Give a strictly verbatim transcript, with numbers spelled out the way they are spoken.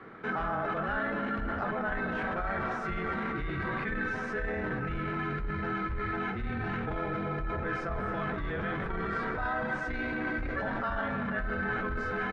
Aber nein, aber nein, sprach sie, ich küsse nie. Ich hob es auch von ihrem Fußball, sie um einen Kuss.